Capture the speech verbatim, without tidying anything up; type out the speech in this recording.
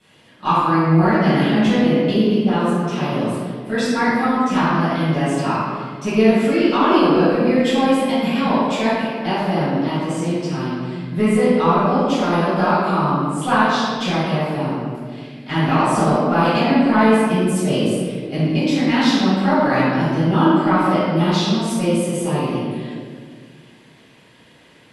offering more than one hundred eighty thousand titles for smartphone, tablet, and desktop. To get a free audiobook of your choice and help Trek F M at the same time, visit audibletrial.com slash trekfm. And also by Enterprise in Space, an international program of the nonprofit National Space Society.